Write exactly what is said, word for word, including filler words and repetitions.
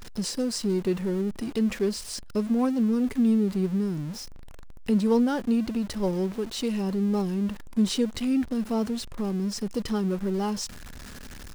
associated her with the interests of more than one community of nuns, and you will not need to be told what she had in mind when she obtained my father's promise at the time of her last